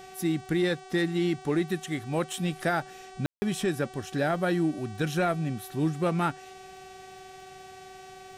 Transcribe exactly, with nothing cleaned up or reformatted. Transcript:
prijatelji političkih moćnika najviše zapošljavaju u državnim službama